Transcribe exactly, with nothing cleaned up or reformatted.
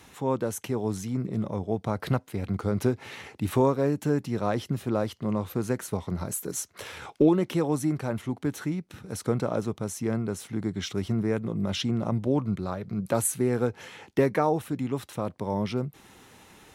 vor, dass Kerosin in Europa knapp werden könnte. Die Vorräte, die reichen vielleicht nur noch für sechs Wochen, heißt es. Ohne Kerosin kein Flugbetrieb. Es könnte also passieren, dass Flüge gestrichen werden und Maschinen am Boden bleiben. Das wäre der GAU für die Luftfahrtbranche.